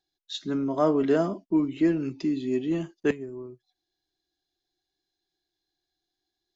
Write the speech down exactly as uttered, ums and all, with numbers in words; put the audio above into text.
S lemɣawla ugar n Tiziri Tagawawt.